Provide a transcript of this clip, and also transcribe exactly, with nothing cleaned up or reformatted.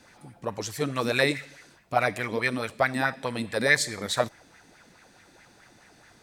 proposición no de ley para que el Gobierno de España tome interés y resalte